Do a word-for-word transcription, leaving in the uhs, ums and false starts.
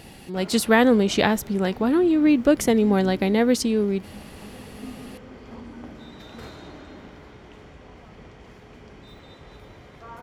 Like, just randomly, she asked me, like, why don't you read books anymore? Like, I never see you read.